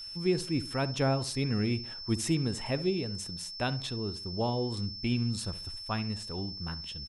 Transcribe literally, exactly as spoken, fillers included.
Obviously fragile scenery would seem as heavy and substantial as the walls and beams of the finest old mansion.